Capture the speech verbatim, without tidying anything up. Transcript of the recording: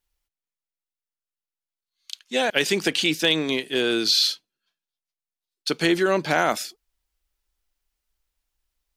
Yeah, I think the key thing is to pave your own path.